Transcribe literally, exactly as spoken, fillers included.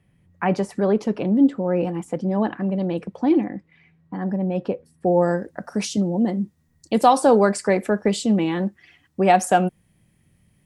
I just really took inventory and I said, you know what, I'm going to make a planner and I'm going to make it for a Christian woman. It also works great for a Christian man. We have some